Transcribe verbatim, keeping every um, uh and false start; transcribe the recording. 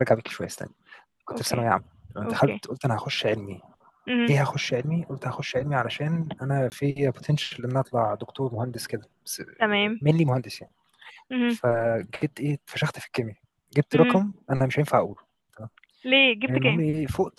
ارجع بيكي شويه استني. كنت في ثانويه عامه دخلت قلت انا هخش علمي. ليه هخش علمي؟ قلت هخش علمي علشان انا في بوتنشال ان اطلع دكتور مهندس كده، بس تمام مينلي مهندس يعني. مهم. فجيت ايه اتفشخت في الكيمياء، جبت مهم. رقم انا مش هينفع اقوله. تمام ليه جبت يعني المهم كام؟ ايه فوق